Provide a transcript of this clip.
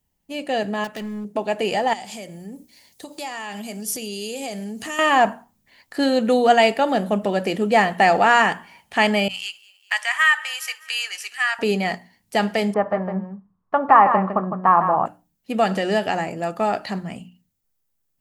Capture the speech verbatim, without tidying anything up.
ที่เกิดมาเป็นปกติแล้วแหละเห็นทุกอย่างเห็นสีเห็นภาพคือดูอะไรก็เหมือนคนปกติทุกอย่างแต่ว่าภายในอีกอาจจะห้าปีสิบปีหรือสิบห้าปีเนี่ยจำเป็นจะเป็นต้องกลายเป็นคนตาบอดพี่บอลจะเลือกอะไรแล้วก็ทำไม